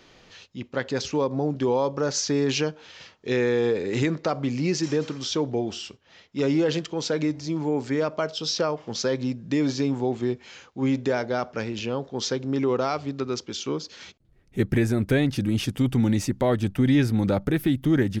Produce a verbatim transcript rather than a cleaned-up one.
e para que a sua mão de obra seja é, rentabilize dentro do seu bolso. E aí a gente consegue desenvolver a parte social, consegue desenvolver o I D H para a região, consegue melhorar a vida das pessoas. Representante do Instituto Municipal de Turismo da Prefeitura de